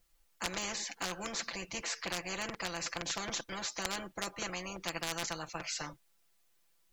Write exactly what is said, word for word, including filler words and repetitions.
A més, alguns crítics cregueren que les cançons no estaven pròpiament integrades a la farsa.